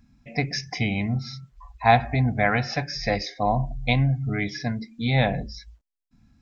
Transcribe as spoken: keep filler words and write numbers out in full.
Athletics teams have been very successful in recent years.